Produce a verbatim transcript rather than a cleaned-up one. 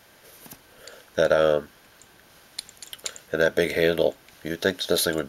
that um and that big handle. You'd think this thing would